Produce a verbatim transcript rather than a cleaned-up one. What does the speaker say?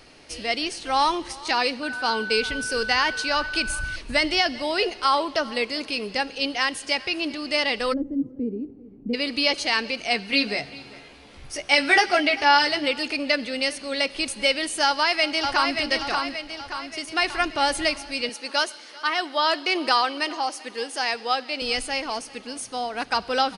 Very strong childhood foundation so that your kids, when they are going out of Little Kingdom in and stepping into their adolescent spirit, they will be a champion everywhere. So evada kondittalum Little Kingdom Junior School like kids, they will survive and they'll come to the top. So it's my from personal experience because I have worked in government hospitals, I have worked in E S I hospitals for a couple of